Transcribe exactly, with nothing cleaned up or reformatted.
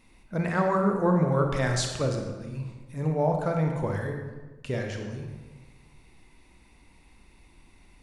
An hour or more passed pleasantly, and Walcott inquired, casually,